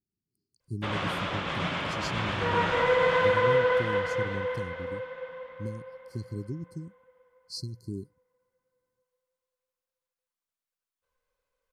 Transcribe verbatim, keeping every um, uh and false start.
e nelle difficoltà che ci sembrano veramente sormontabili, ma chi ha creduto sa che